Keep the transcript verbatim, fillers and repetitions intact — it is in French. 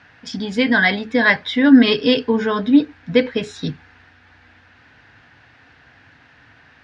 Utilisé dans la littérature mais est aujourd'hui déprécié.